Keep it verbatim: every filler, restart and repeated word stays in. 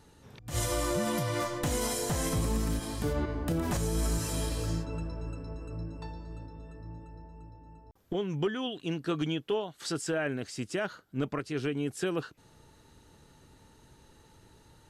Он блюл инкогнито в социальных сетях на протяжении целых